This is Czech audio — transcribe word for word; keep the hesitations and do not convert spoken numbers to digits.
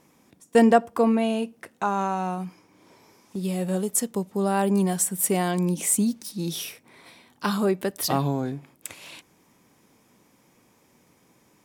Stand-up komik a je velice populární na sociálních sítích. Ahoj Petře. Ahoj.